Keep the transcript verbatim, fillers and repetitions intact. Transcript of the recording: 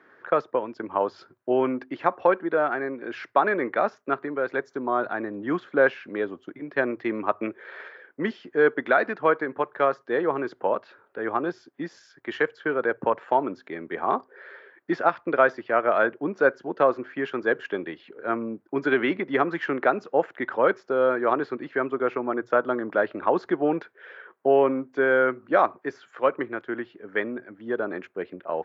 Podcast bei uns im Haus. Und ich habe heute wieder einen spannenden Gast, nachdem wir das letzte Mal einen Newsflash mehr so zu internen Themen hatten. Mich äh, begleitet heute im Podcast der Johannes Port. Der Johannes ist Geschäftsführer der Portformance GmbH, ist achtunddreißig Jahre alt und seit zweitausendvier schon selbstständig. Ähm, unsere Wege, die haben sich schon ganz oft gekreuzt. Der Johannes und ich, wir haben sogar schon mal eine Zeit lang im gleichen Haus gewohnt. Und äh, ja, es freut mich natürlich, wenn wir dann entsprechend auch